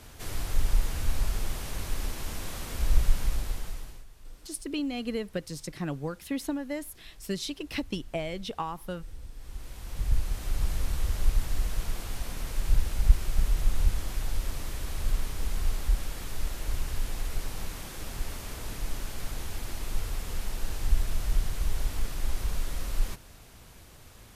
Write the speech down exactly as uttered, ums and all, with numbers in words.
Just to be negative, but just to kind of work through some of this so that she could cut the edge off of